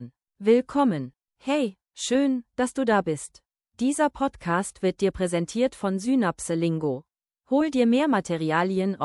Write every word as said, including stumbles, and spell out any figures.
Willkommen. Hey, schön, dass du da bist. Dieser Podcast wird dir präsentiert von Synapse Lingo. Hol dir mehr Materialien